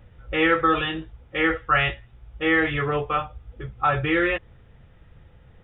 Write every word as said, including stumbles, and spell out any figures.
Air Berlin, Air France, Air Europa, Iberia